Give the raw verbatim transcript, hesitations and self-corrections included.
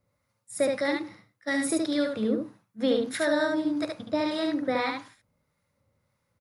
second consecutive win following the Italian Grand